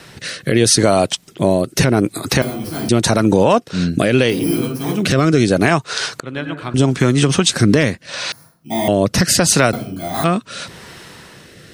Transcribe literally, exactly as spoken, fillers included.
에리어스가 어, 태어난 태어난 자란 곳, 음. 뭐 엘에이 좀 개방적이잖아요. 그런 데는 좀 감정 표현이 좀 솔직한데, 어, 텍사스라든가